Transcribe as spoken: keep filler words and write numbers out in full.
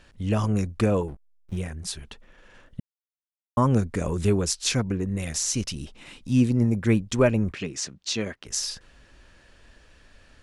"Long ago," he answered. "Long ago there was trouble in their city, even in the great dwelling place of Cherkis.